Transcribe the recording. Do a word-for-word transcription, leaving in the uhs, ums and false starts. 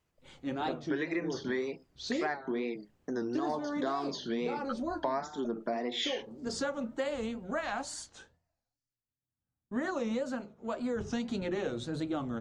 And I the Pilgrim's Way, trackway, and the North Downs Way pass through the parish. So the seventh day rest really isn't what you're thinking it is as a young